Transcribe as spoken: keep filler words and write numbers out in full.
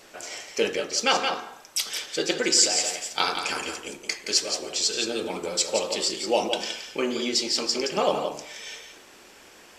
going to be able to smell. So it's a pretty safe um, kind of ink as well, which is another one of those qualities that you want when you're using something at home.